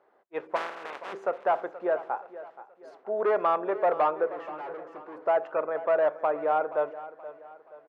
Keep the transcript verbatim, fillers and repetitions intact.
इरफान ने सत्यापित किया था। इस पूरे मामले पर बांग्लादेशी नागरिक से पूछताछ करने पर एफ आई आर दर्ज